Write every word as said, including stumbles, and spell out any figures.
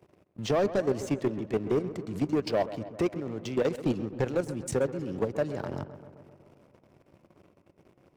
Joypad è il sito indipendente di videogiochi, tecnologia e film per la Svizzera di lingua italiana.